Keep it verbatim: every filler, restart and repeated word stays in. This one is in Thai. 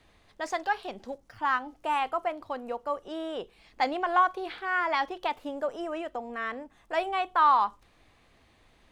แล้วฉันก็เห็นทุกครั้งแกก็เป็นคนยกเก้าอี้แต่นี่มันรอบที่ห้าแล้วที่แกทิ้งเก้าอี้ไว้อยู่ตรงนั้นแล้วยังไงต่อ